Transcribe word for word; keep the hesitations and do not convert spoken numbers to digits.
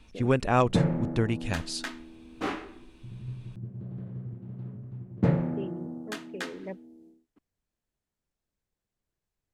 He went out with dirty cats.